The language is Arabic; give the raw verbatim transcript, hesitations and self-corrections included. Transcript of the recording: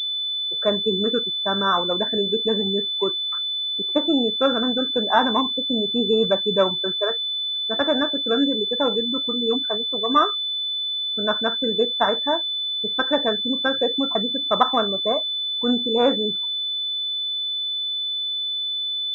وكان كلمته تتسمع، ولو دخل البيت لازم يسكت. تحسي إن بتوع زمان دول كان قاعدة معاهم تحسي إن في هيبة كده ومسلسلات. أنا فاكرة إن أنا كنت بانزل لتيتة وجده كل يوم خميس وجمعة، كنا في نفس البيت ساعتها. مش فاكرة كان في مسلسل اسمه الحديث الصباح والمساء، كنت لازم